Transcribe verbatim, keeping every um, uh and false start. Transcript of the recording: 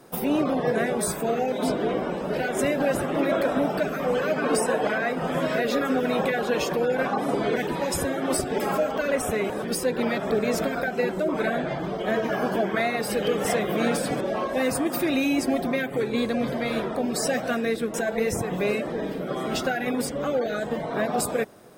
Vindo, né, os fóruns, trazendo essa política pública ao lado do SEBRAE, Regina Amorim, que é a gestora, para que possamos fortalecer o segmento turístico, uma cadeia tão grande, né, do comércio, setor de serviço. É isso, muito feliz, muito bem acolhida, muito bem, como o sertanejo sabe receber. Estaremos ao lado, né, dos prefeitos.